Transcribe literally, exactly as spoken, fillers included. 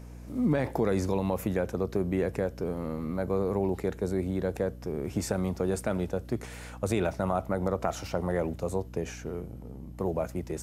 Mekkora izgalommal figyelted a többieket, meg a róluk érkező híreket, hiszen, mint ahogy ezt említettük, az élet nem állt meg, mert a társaság meg elutazott, és próbált vitézni.